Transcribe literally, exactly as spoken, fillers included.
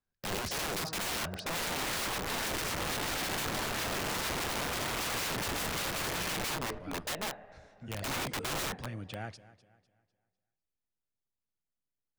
Yeah, playing with Jackson.